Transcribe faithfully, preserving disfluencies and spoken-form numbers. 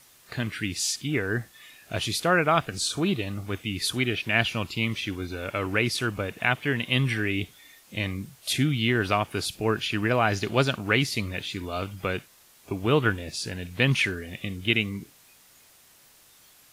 country skier. Uh, she started off in Sweden with the Swedish national team. She was a, a racer, but after an injury and two years off the sport, she realized it wasn't racing that she loved, but the wilderness and adventure and, and getting